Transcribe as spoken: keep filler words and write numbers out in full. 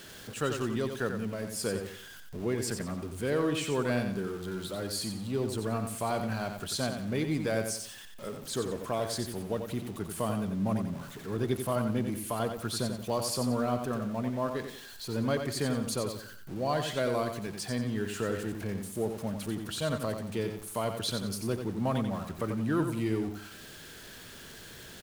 Treasury yield curve, and you might say, well, wait a second, on the very short end, there, there's I see yields around five and a half percent, and maybe that's a, sort of a proxy for what people could find in the money market, or they could find maybe five percent plus somewhere out there in a money market. So they might be saying to themselves, why should I lock in a ten-year Treasury paying four point three percent if I can get five percent in this liquid money market? But in your view,